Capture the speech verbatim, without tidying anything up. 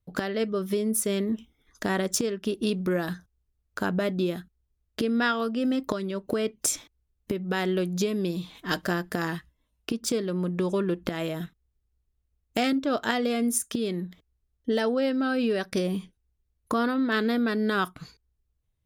Caleb Vincent karachiel ki Ibra Kabadia kimakogi me konyo kwet pi balo jami akaka ki celo muduku lutaya. Ento Alliance Skin lawe ma oyweki kono mane manok